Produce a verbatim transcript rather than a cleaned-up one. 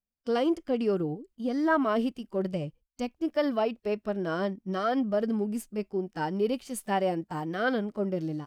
Client ಕಡೆಯೋರು ಎಲ್ಲಾ ಮಾಹಿತಿ ಕೊಡ್ದೇ ಟೆಕ್ನಿಕಲ್ ವೈಟ್ ಪೇಪರ್‌ನ ನಾನ್ ಬರ್ದ್ ಮುಗಿಸ್ಬೇಕೂಂತ ನಿರೀಕ್ಷಿಸ್ತಾರೆ ಅಂತ ನಾನ್ ಅನ್ಕೊಂಡಿರ್ಲಿಲ್ಲ.